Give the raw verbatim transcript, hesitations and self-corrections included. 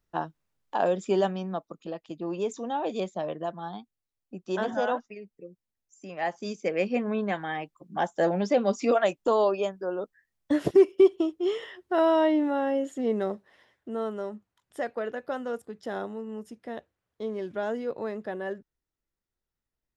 Ah, a ver si es la misma, porque la que yo vi es una belleza, ¿verdad, mae? Y tiene cero Ajá. filtro. Sí, así se ve genuina, mae, como hasta uno se emociona y todo viéndolo. Ay, mae, sí, no. No, no. ¿Se acuerda cuando escuchábamos música en el radio o en Canal